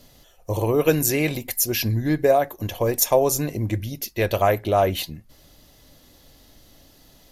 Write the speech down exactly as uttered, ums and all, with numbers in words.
Röhrensee liegt zwischen Mühlberg und Holzhausen im Gebiet der drei Gleichen.